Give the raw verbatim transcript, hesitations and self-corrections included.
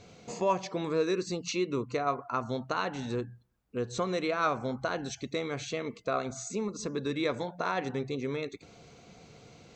forte como verdadeiro sentido, que é a, a vontade de a vontade dos que temem Hashem, que está lá em cima da sabedoria, a vontade do entendimento,